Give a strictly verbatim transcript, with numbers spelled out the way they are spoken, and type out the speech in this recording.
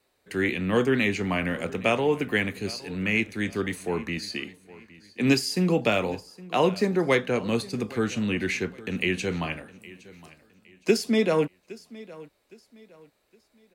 victory in northern Asia Minor at the Battle of the Granicus in May three thirty-four B C. In this single battle, Alexander wiped out most of the Persian leadership in Asia Minor. This made Alexander